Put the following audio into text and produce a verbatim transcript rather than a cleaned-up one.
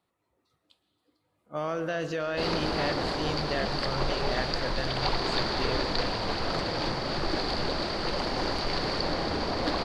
All the joy he had seen that morning had suddenly disappeared.